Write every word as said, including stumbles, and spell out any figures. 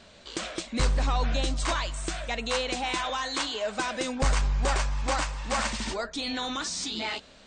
Milk the whole game twice, gotta get it how I live. I've been work, work, work, work, working on my shit.